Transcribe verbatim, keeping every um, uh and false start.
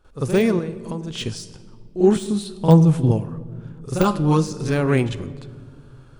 They lay on the chest, Ursus on the floor. That was the arrangement.